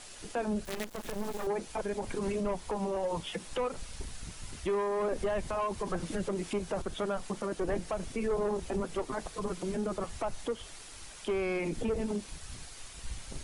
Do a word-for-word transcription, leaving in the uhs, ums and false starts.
en esta segunda vuelta tenemos que unirnos como sector. Yo ya he estado en conversaciones con distintas personas justamente del partido, de nuestro pacto, pero también de otros pactos que quieren